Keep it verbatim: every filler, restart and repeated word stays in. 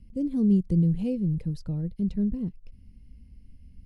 Then he'll meet the New Haven Coast Guard and turn back.